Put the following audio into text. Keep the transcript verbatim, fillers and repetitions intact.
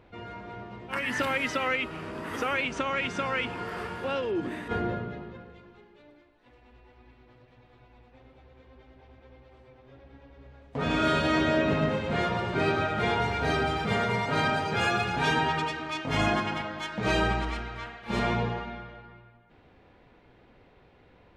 Sorry, sorry, sorry. Sorry, sorry, sorry. Whoa.